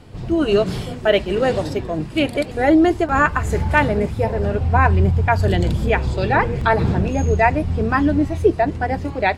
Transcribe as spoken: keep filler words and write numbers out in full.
estudio para que luego se concrete, realmente va a acercar la energía renovable, en este caso la energía solar, a las familias rurales que más lo necesitan para asegurar